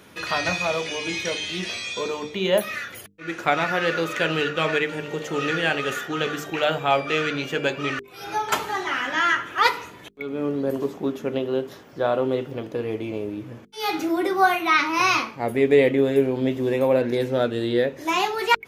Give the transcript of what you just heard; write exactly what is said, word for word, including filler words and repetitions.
खाना खा रहा हूँ, गोभी सब्जी और रोटी है। अभी खाना खा रहे थे, उसके बाद मिलता हूँ मेरी बहन को छोड़ने में जाने का स्कूल। अभी स्कूल आज हाफ डे हुई, नीचे बैडमिंटन। मैं बहन को स्कूल छोड़ने के लिए जा रहा हूँ, मेरी बहन अभी तक रेडी नहीं हुई है। झूठ बोल रहा है। अभी भी रेडी हुई, मम्मी जूते का बड़ा लेस बना दे रही है। नहीं मुझे